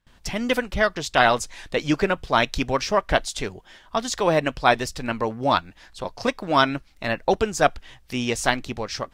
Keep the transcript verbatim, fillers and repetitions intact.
ten different character styles that you can apply keyboard shortcuts to. I'll just go ahead and apply this to number one. So I'll click one, and it opens up the assigned keyboard shortcut.